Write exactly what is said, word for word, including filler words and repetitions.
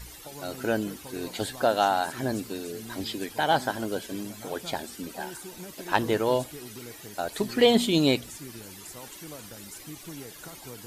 어, 그런 그 교습가가 하는 그 방식을 따라서 하는 것은 옳지 않습니다. 반대로 어, 투플레인 스윙의